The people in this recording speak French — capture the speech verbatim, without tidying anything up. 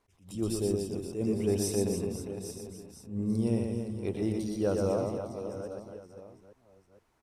Diocèse de Debrecen, Nyíregyháza,